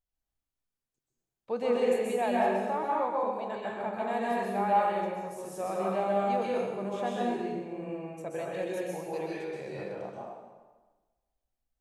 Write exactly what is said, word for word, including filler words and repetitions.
Poter respirare sul fango o combina- camminare sull'aria come se fosse solida? Io, conoscendoti, mm, saprei già rispondere questo in realtà.